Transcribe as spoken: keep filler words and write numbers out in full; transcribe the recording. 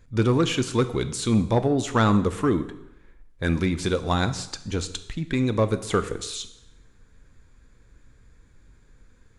The delicious liquid soon bubbles round the fruit, and leaves it at last just peeping above its surface.